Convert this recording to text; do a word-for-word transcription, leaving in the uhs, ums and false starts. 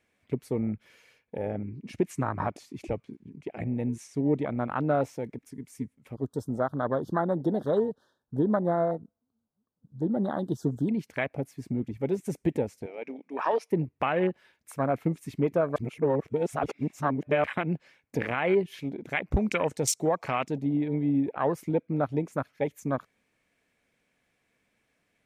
Club so einen ähm, Spitznamen hat. Ich glaube, die einen nennen es so, die anderen anders. Da gibt es die verrücktesten Sachen. Aber ich meine, generell will man ja will man ja eigentlich so wenig Treibholz wie es möglich, weil das ist das Bitterste, weil du, du haust den Ball zweihundertfünfzig Meter, dann drei, drei Punkte auf der Scorekarte, die irgendwie auslippen nach links, nach rechts, nach